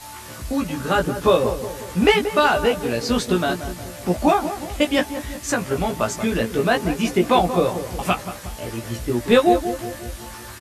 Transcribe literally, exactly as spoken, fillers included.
ou du gras de porc, mais pas avec de la sauce tomate. Pourquoi? Eh bien, simplement parce que la tomate n'existait pas encore. Enfin, elle existait au Pérou,